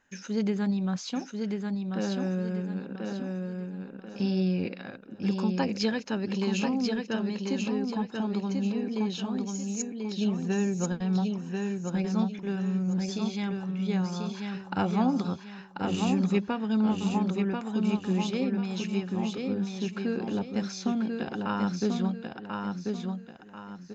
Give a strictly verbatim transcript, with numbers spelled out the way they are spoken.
Je faisais des Je animations, faisais des animations, je faisais des heu animations, heu et heu, le contact et heu, direct avec le les contact gens me direct avec les permettait gens de me comprendre permettait mieux de les gens et comprendre ce mieux les qu'ils gens et veulent ce vraiment. qu'ils veulent Par vraiment. exemple, hem, Par si j'ai exemple, un produit hem, si à j'ai un à produit à vendre, à je ne vais vendre, pas vraiment je ne vendre vais le pas produit vraiment que vendre j'ai, le mais je vais produit que j'ai, vendre mais ce je vais que la vendre ce personne, que heu, la a besoin. personne a besoin.